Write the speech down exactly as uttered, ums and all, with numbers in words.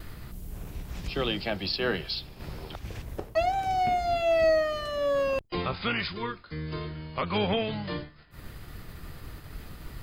Surely you can't be serious. I finish work, I go home,